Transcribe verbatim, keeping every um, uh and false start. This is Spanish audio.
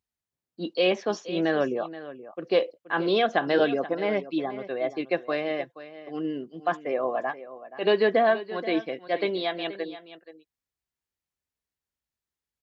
Y eso sí me dolió, porque a mí, o sea, me dolió que me despidan, no te voy a decir que fue un un paseo, ¿verdad? Pero yo ya, como te dije, ya tenía mi emprendimiento.